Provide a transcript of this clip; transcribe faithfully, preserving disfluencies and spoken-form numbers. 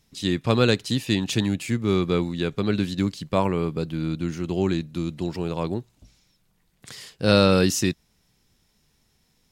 qui est pas mal actif, et une chaîne YouTube euh, bah, où il y a pas mal de vidéos qui parlent bah, de, de jeux de rôle et de Donjons et Dragons. Euh, et c'est